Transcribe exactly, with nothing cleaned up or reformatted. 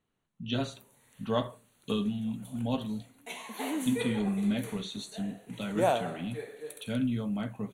Just drop a m- model into your macro system Yeah, directory, turn your microphone